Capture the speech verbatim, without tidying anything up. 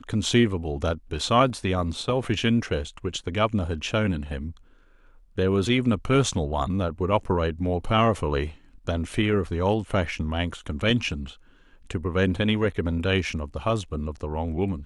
conceivable that, besides the unselfish interest which the governor had shown in him, there was even a personal one that would operate more powerfully than fear of the old-fashioned Manx conventions to prevent any recommendation of the husband of the wrong woman.